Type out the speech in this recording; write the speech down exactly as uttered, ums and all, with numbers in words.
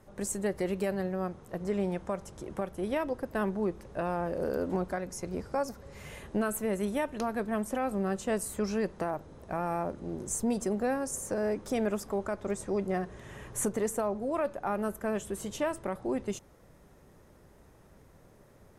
Председатель регионального отделения партии, партии «Яблоко». Там будет э, мой коллега Сергей Хазов на связи. Я предлагаю прямо сразу начать с сюжета э, с митинга с Кемеровского, который сегодня сотрясал город. А надо сказать, что сейчас проходит еще